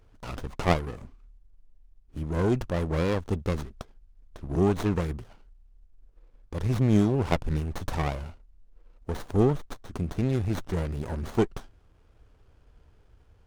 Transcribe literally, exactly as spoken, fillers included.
out of Cairo. He rode by way of the desert towards Arabia, but his mule happening to tire, was forced to continue his journey on foot.